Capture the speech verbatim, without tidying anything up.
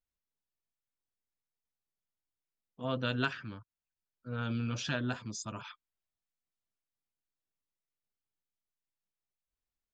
اه ده اللحمة، أنا من عشاق اللحمة الصراحة.